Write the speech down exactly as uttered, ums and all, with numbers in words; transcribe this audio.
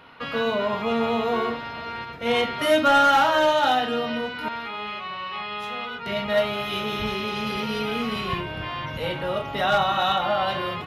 कहो एतबार मुखे छोड़े नहीं एडो प्यार।